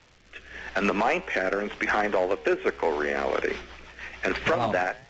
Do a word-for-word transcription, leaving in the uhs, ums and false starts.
and the mind patterns behind all the physical reality. And from wow. that,